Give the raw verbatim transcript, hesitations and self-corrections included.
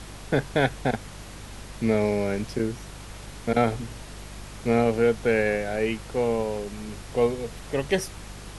No manches. No, no, fíjate, ahí con, con- creo que es